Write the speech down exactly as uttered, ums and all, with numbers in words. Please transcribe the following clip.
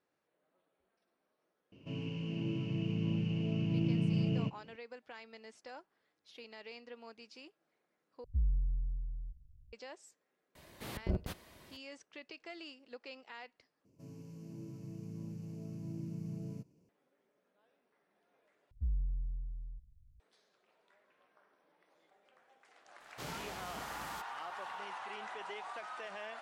We can see the Honorable Prime Minister, Shri Narendra Modi ji, who is us, and he is critically looking at आप अपनी screen पे देख सकते हैं